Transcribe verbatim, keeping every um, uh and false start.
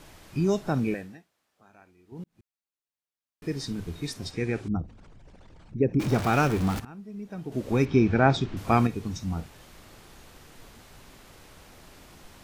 ή όταν λένε παραλυρούν η συμμετοχή στα σχέδια του ΝΑΤΟ. Γιατί, για παράδειγμα, αν δεν ήταν το ΚΚΕ και η δράση του ΠΑΜΕ και των Σωμάτων,